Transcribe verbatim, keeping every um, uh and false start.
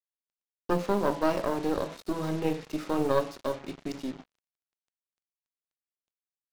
Perform a buy order of two hundred fifty-four lots of equity.